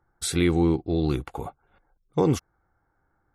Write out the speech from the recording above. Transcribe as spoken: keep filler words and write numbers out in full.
сливую улыбку. Он